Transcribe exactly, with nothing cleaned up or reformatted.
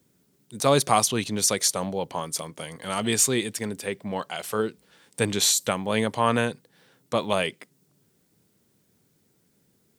it's always possible you can just like stumble upon something. And obviously it's going to take more effort than just stumbling upon it. But like,